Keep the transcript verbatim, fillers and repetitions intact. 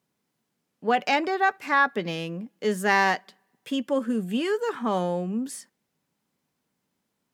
what ended up happening is that people who view the homes